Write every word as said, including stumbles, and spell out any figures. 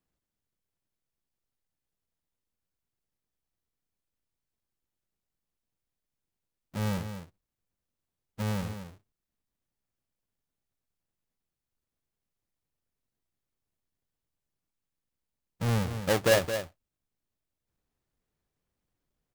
Ừm. Ừm. Ừm, ô kê.